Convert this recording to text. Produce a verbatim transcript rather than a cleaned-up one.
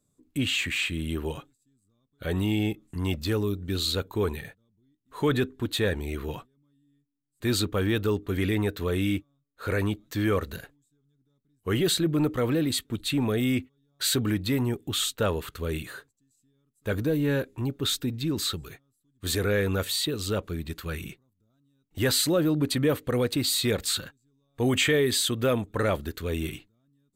ищущие Его. Они не делают беззакония, ходят путями Его. Ты заповедал повеления Твои хранить твердо. О, если бы направлялись пути мои к соблюдению уставов Твоих, тогда я не постыдился бы, взирая на все заповеди Твои. Я славил бы Тебя в правоте сердца, поучаясь судам правды Твоей.